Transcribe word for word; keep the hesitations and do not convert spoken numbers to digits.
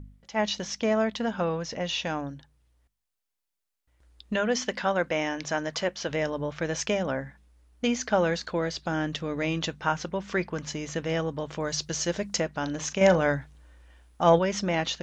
Attach the scaler to the hose as shown. Notice the color bands on the tips available for the scaler. These colors correspond to a range of possible frequencies available for a specific tip on the scaler. Always match the